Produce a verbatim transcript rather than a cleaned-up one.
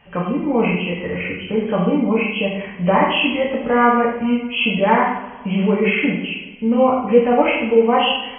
Вы можете это решить, только вы можете дать себе это право и себя его лишить. Но для того, чтобы у вас